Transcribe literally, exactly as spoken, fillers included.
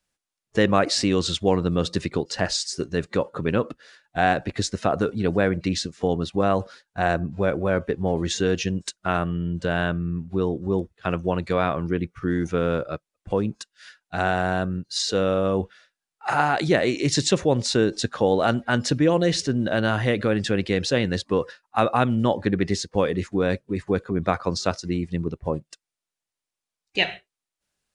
they might see us as one of the most difficult tests that they've got coming up, uh, because the fact that, you know, we're in decent form as well, um, we're, we're a bit more resurgent, and um, we'll we'll kind of want to go out and really prove a, a point. Um, so, uh, yeah, it, it's a tough one to to call. And and to be honest, and, and I hate going into any game saying this, but I, I'm not going to be disappointed if we're if we're coming back on Saturday evening with a point. Yep.